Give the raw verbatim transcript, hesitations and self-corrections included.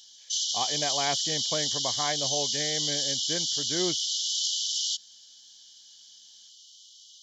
uh, in that last game, playing from behind the whole game and, and didn't produce.